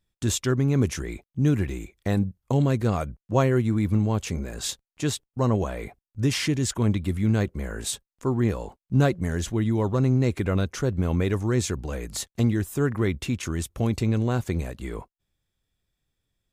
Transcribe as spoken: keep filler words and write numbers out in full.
Disturbing imagery, nudity, and, oh my God, why are you even watching this? Just run away. This shit is going to give you nightmares. For real. Nightmares where you are running naked on a treadmill made of razor blades, and your third grade teacher is pointing and laughing at you.